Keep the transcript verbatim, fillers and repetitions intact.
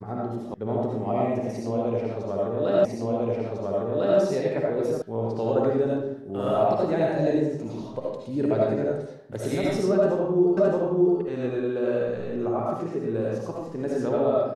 عنده بمنطق معين تحس ان هو يقدر يشخص بعد كده، والله تحس ان هو يقدر يشخص بعد كده، والله بس هي فكره كويسه ومتطوره جدا، واعتقد يعني هتقلل نسبه الخطا كتير بعد كده. بس في نفس الوقت برضه برضه فكره ثقافه الناس اللي هو